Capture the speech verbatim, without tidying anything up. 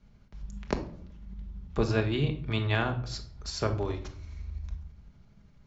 позови меня с собой